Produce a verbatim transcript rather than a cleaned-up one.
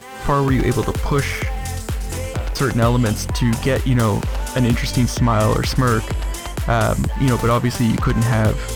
far were you able to push certain elements to get, you know, an interesting smile or smirk, um, you know, but obviously you couldn't have